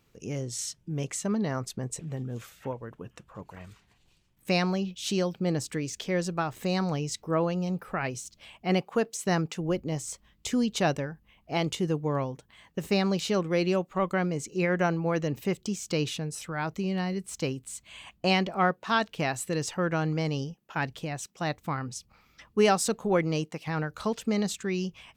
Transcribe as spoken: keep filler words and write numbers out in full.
is make some announcements and then move forward with the program. Family Shield Ministries cares about families growing in Christ and equips them to witness to each other and to the world. The Family Shield radio program is aired on more than fifty stations throughout the United States, and our podcast that is heard on many podcast platforms. We also coordinate the Counter Cult Ministry